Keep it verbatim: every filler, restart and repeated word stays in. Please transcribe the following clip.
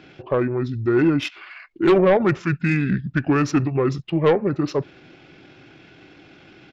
trocar umas ideias. Eu realmente fui te, te conhecendo mais e tu realmente é essa